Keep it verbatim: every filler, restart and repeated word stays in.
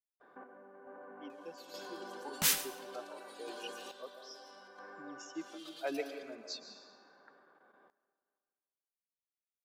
Il associe le projet de parenthèse Ops, initié par Alec Manson.